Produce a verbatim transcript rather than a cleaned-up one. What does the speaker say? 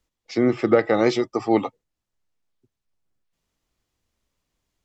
سين الفدا كان عيش الطفولة.